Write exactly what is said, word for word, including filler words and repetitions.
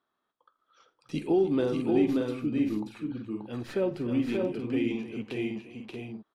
The old man lived through the book and fell to reading a page he came